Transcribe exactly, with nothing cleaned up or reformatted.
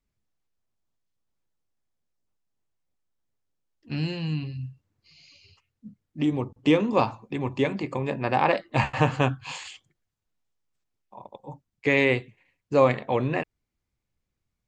Ừm. Đi một tiếng cơ à? Đi một tiếng thì công nhận là đã đấy. Ô kê, rồi, ổn đấy.